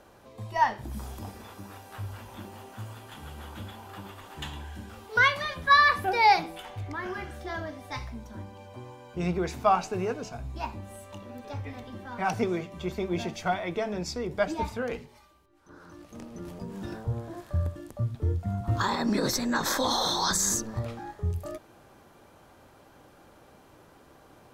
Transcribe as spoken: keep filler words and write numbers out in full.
Go. Mine went fastest. Mine went slower the second time. You think it was faster the other time? Yes, it was definitely faster. Yeah, I think we. Do you think we should try it again and see? Best yeah. of three. I am using the force.